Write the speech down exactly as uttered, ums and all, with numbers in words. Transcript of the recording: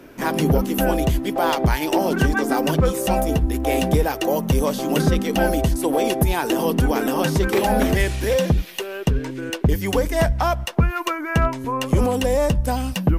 Have me walking funny, me buy buying all drinks cause I want to eat something. They can't get a call, get her, she want shake it on me. So what you think I let her do, I let her shake it on me. Baby, if you wake it up, you mo lay it down.